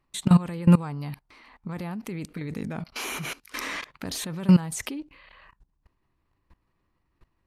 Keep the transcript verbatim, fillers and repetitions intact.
районування. Варіанти відповідей, да. Перше – Вернадський.